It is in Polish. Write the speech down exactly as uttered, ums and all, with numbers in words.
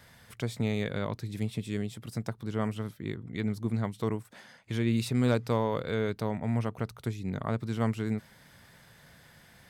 Wcześniej o tych dziewięćdziesięciu dziewięciu procentach podejrzewam, że jednym z głównych autorów, jeżeli się mylę, to, to może akurat ktoś inny, ale podejrzewam, że